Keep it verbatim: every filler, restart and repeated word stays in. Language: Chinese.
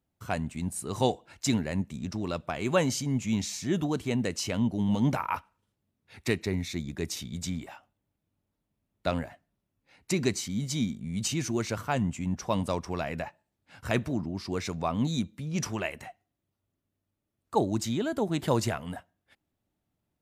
汉军此后竟然抵住了百万新军十多天的强攻猛打，这真是一个奇迹呀！当然，这个奇迹与其说是汉军创造出来的，还不如说是王毅逼出来的。狗急了都会跳墙呢。